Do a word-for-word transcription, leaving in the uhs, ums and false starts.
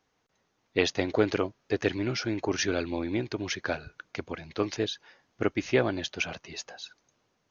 Este encuentro determinó su incursión al movimiento musical que por entonces propiciaban estos artistas.